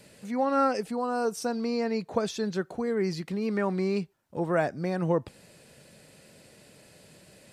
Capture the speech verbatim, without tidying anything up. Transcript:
If you wanna, if you wanna send me any questions or queries, you can email me over at manhorp.